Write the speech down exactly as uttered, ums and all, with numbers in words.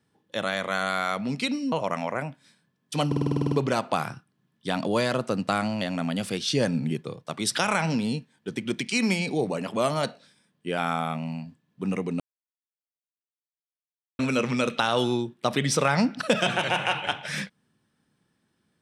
era-era mungkin orang-orang cuman beberapa yang aware tentang yang namanya fashion gitu. Tapi sekarang nih, detik-detik ini, wah banyak banget yang bener-bener bener-bener tahu tapi diserang.